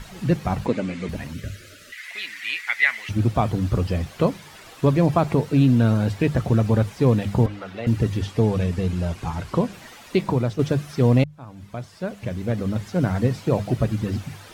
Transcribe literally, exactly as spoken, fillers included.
del parco Damello Brent. Quindi abbiamo sviluppato un progetto, lo abbiamo fatto in stretta collaborazione con l'ente gestore del parco e con l'associazione ANFAS, che a livello nazionale si occupa di, des-